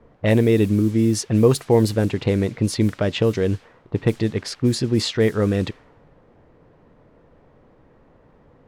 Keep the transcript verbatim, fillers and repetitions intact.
Animated movies and most forms of entertainment consumed by children depicted exclusively straight romantic